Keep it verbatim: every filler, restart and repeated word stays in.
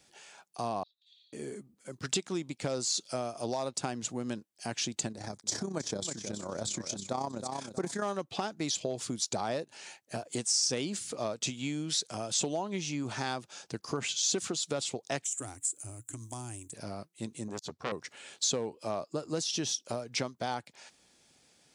Uh, particularly because uh, a lot of times women actually tend to have too much estrogen or estrogen dominance. But if you're on a plant-based whole foods diet, uh, it's safe uh, to use uh, so long as you have the cruciferous vegetable extracts uh, combined uh, in, in this approach. So uh, let, let's just uh, jump back.